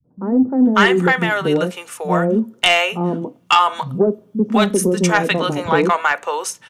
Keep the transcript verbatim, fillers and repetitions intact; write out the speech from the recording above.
I'm primarily, I'm primarily looking for, looking for A, um, um, what's the traffic, what's the traffic looking, like, looking like on my post?